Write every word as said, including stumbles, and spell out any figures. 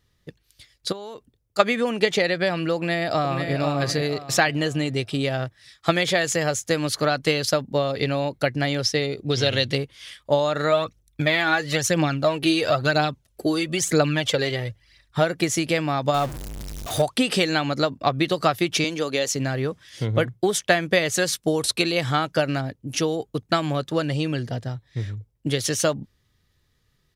सो so, कभी भी उनके चेहरे पे हम लोग ने यू नो ऐसे सैडनेस नहीं देखी, या हमेशा ऐसे हंसते मुस्कुराते सब यू नो कठिनाइयों से गुजर रहे थे। और मैं आज जैसे मानता हूँ कि अगर आप कोई भी स्लम में चले जाए, हर किसी के माँ बाप हॉकी खेलना, मतलब अभी तो काफ़ी चेंज हो गया है सिनारियो, बट उस टाइम पे ऐसे स्पोर्ट्स के लिए हाँ करना जो उतना महत्व नहीं मिलता था, जैसे सब